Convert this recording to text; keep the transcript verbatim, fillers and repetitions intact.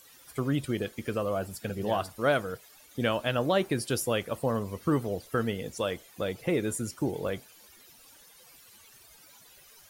to retweet it because otherwise it's going to be yeah. lost forever. You know, and a like is just like a form of approval for me. It's like, like, hey, this is cool. Like,